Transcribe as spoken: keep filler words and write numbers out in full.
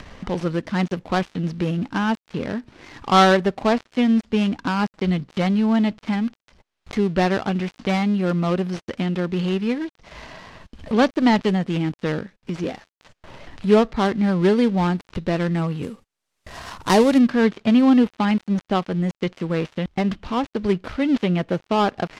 examples of the kinds of questions being asked here. Are the questions being asked in a genuine attempt to better understand your motives and or behaviors? Let's imagine that the answer is yes. Your partner really wants to better know you. I would encourage anyone who finds himself in this situation and possibly cringing at the thought of